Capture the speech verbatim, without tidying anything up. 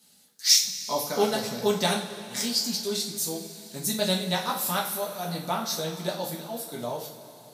Und, und dann richtig durchgezogen. Dann sind wir dann in der Abfahrt vor, an den Bahnschwellen wieder auf ihn aufgelaufen.